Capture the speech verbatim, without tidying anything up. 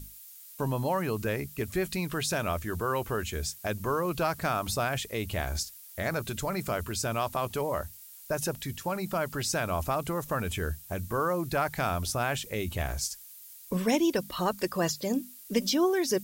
For Memorial Day, get fifteen percent off your Burrow purchase at burrow.com slash ACAST and up to twenty-five percent off outdoor. That's up to twenty-five percent off outdoor furniture at burrow.com slash ACAST. Ready to pop the question? The jewelers at